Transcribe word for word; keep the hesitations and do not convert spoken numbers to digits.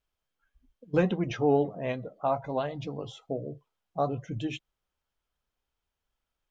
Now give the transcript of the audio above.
Ledwidge Hall and Archelangelis Hall are the traditional